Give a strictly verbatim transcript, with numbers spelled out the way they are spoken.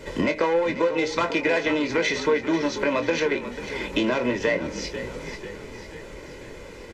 Neka u ovoj godini svaki građanin izvrši svoju dužnost prema državi i narodnoj zajednici.